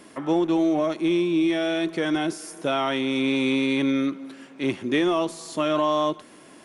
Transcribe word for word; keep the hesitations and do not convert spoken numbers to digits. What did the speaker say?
نعبد وإياك نستعين اهدنا الصراط